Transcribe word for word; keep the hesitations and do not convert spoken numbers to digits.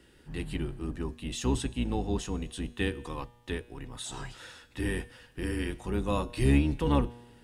できる病気、小石脳胞症について伺っております。はい、で、えー、これが原因となる